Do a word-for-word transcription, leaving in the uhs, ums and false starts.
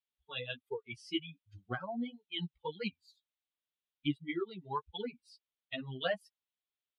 plan for a city drowning in police is merely more police and less